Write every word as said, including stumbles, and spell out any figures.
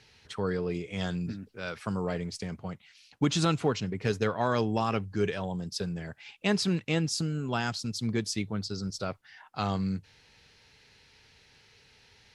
editorially and mm-hmm. uh, from a writing standpoint, which is unfortunate because there are a lot of good elements in there and some and some laughs and some good sequences and stuff. Um,